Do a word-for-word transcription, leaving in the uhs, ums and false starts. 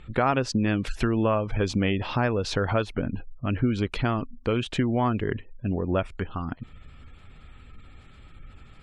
goddess nymph through love has made Hylas her husband, on whose account those two wandered and were left behind.